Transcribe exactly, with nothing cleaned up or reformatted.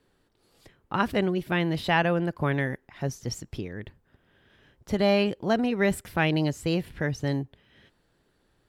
Often we find the shadow in the corner has disappeared. Today, let me risk finding a safe person